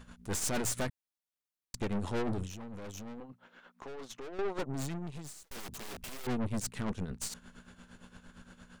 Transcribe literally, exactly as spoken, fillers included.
The satisfaction of getting hold of Jean Valjean caused all that was in his soul to appear in his countenance.